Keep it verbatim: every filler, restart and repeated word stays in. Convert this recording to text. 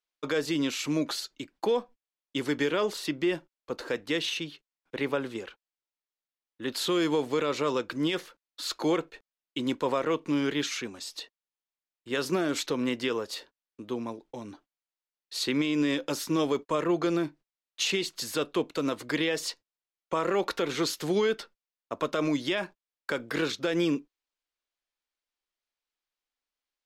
в магазине «Шмукс и Ко» и выбирал себе подходящий револьвер. Лицо его выражало гнев, скорбь и неповоротную решимость. «Я знаю, что мне делать», — думал он. «Семейные основы поруганы, честь затоптана в грязь, порок торжествует, а потому я, как гражданин